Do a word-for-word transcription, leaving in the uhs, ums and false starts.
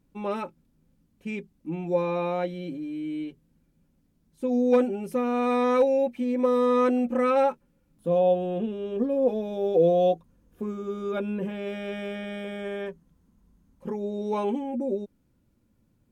มะทิพวายส่วนสาวพิมานพระส่องโลกเฟื่อนแห่ครวงบุ